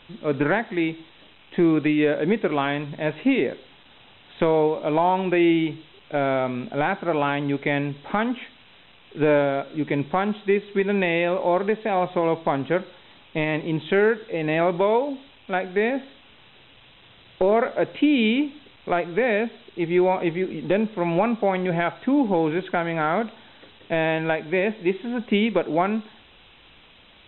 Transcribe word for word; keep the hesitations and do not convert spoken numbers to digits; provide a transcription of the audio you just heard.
uh, directly to the uh, emitter line as here. So along the um, lateral line, you can punch the you can punch this with a nail or the cell solo puncher and insert an elbow like this, or a T like this. If you want, if you then from one point you have two hoses coming out, and like this. This is a T, but one